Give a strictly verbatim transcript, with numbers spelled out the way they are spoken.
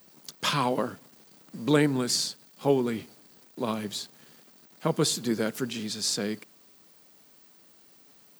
power, blameless, holy lives. Help us to do that for Jesus' sake.